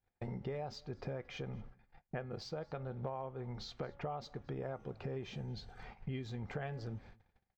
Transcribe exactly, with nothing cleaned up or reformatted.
and gas detection, and the second involving spectroscopy applications using transit